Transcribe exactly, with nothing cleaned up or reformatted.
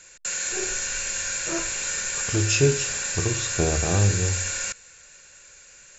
включить русское радио